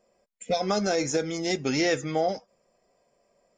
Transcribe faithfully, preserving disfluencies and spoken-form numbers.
Sherman a examiné brièvement